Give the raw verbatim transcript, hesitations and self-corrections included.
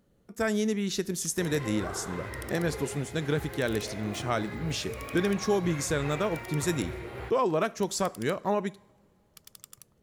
Zaten yeni bir işletim sistemi de değil aslında. M S-DOS'un üstüne grafik yerleştirilmiş hali gibi bir şey. Dönemin çoğu bilgisayarına da optimize değil. Doğal olarak çok satmıyor ama bir